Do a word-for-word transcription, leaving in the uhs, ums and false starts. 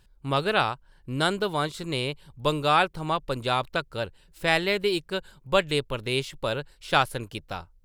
मगरा, नंद वंश ने बंगाल थमां पंजाब तक्कर फैले दे इक बड्डे प्रदेश पर शासन कीता।